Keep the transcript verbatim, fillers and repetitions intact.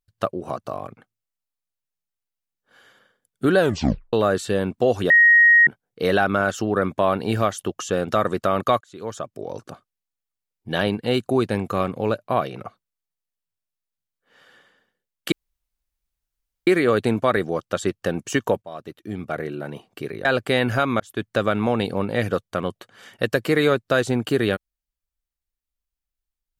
että uhataan. Yleensalaiseen pohjan elämää suurempaan ihastukseen tarvitaan kaksi osapuolta. Näin ei kuitenkaan ole aina. Kirjoitin pari vuotta sitten Psykopaatit ympärilläni -kirjan jälkeen hämmästyttävän moni on ehdottanut, että kirjoittaisin kirjan